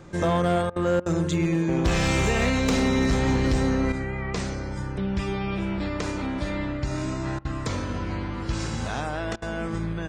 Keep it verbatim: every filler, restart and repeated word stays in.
thought I loved you then. I remember